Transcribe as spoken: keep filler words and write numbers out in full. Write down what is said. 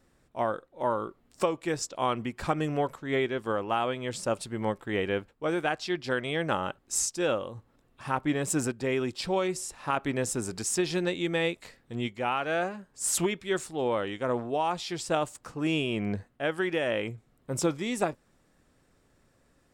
are are focused on becoming more creative or allowing yourself to be more creative, whether that's your journey or not, still, happiness is a daily choice. Happiness is a decision that you make, and you gotta sweep your floor. You gotta wash yourself clean every day. And so these, I